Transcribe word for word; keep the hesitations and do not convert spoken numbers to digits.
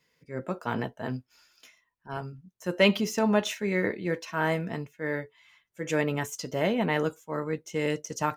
your book on it then. Um, so thank you so much for your, your time and for, for joining us today. And I look forward to, to talking